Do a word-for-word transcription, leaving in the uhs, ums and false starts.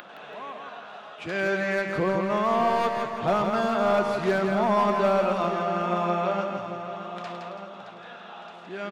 گریه کناد همه از یه مادرن، یه